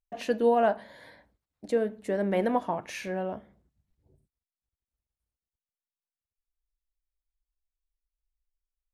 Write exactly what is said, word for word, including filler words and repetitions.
吃多了就觉得没那么好吃了。